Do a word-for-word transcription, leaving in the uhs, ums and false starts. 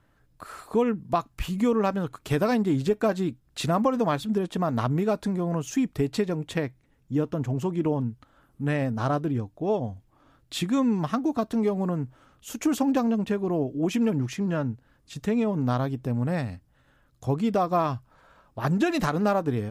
그걸 막 비교를 하면서 게다가 이제 이제까지 지난번에도 말씀드렸지만 남미 같은 경우는 수입 대체 정책이었던 종속이론의 나라들이었고 지금 한국 같은 경우는 수출 성장 정책으로 오십 년, 육십 년 지탱해온 나라이기 때문에 거기다가 완전히 다른 나라들이에요.